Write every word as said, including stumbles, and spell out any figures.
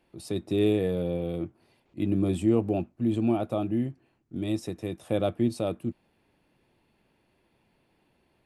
C'était euh, une mesure, bon, plus ou moins attendue, mais c'était très rapide. Ça a tout